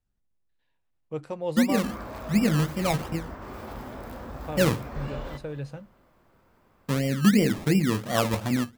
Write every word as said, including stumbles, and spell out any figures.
Bakalım o Bir de, zaman. bir de mesela şey, Pardon, evet, önce söylesen. e, bir de şey yok abi hani